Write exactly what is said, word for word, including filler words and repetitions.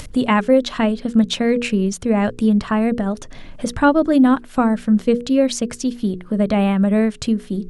The average height of mature trees throughout the entire belt is probably not far from fifty or sixty feet with a diameter of two feet.